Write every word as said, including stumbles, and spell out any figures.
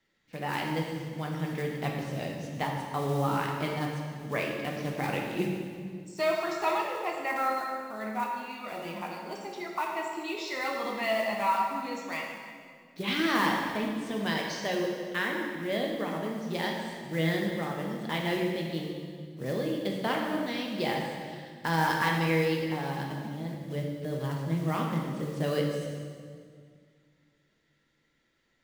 for that. And this is one hundred episodes. That's a lot, and that's great. I'm so proud of you. So for someone who has never heard about you or they haven't listened to your podcast, can you share a little bit about who is Ren? Yeah, thanks so much. So I'm Ren Robbins. Yes, Ren Robbins. I know you're thinking, really? Is that a real name? Yes. Uh, I married uh, a man with the last name Robbins, and so it's